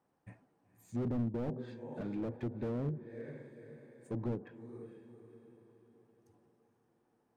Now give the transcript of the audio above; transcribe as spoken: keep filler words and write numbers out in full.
wooden box and left it there for good.